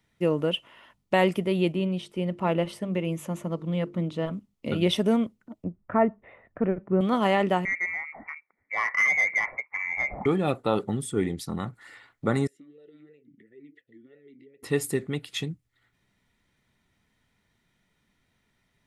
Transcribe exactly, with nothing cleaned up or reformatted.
yıldır. Belki de yediğin içtiğini paylaştığın bir insan sana bunu yapınca e, Evet. yaşadığın kalp kırıklığını hayal dahi. Şöyle hatta onu söyleyeyim sana. Ben insanlara hani güvenip güvenmediğimi test etmek için